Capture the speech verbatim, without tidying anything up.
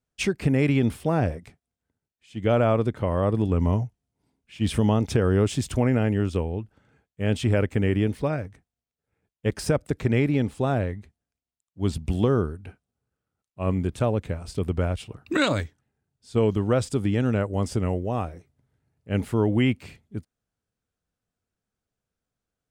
It's your Canadian flag. She got out of the car, out of the limo. She's from Ontario. She's twenty-nine years old, and she had a Canadian flag. Except the Canadian flag was blurred on the telecast of The Bachelor. Really? So the rest of the internet wants to know why. And for a week, it,